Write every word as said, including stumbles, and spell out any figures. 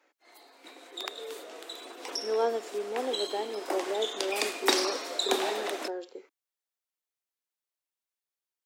Милана Филимонова, Даня управляет Милана Филимонова каждый.